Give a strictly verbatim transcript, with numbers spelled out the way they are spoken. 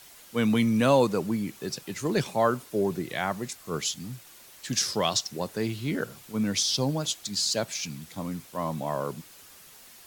when we know that we, it's, it's really hard for the average person to trust what they hear when there's so much deception coming from our